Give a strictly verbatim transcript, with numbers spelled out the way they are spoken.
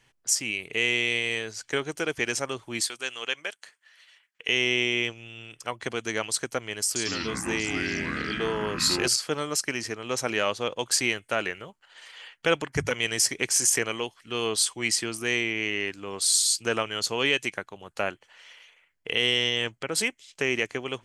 Sí, es- creo que te refieres a los juicios de Nuremberg. Em, aunque pues digamos que también Sí, estuvieron los los de de los, esos lo- fueron los que le hicieron los aliados o- occidentales, ¿no? Pero porque también es- existieron lo- los juicios de los de la Unión Soviética como tal. Eh, pero sí, te diría que fue los